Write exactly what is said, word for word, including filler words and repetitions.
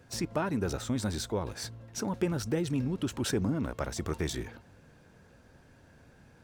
Se parem das ações nas escolas, são apenas dez minutos por semana para se proteger.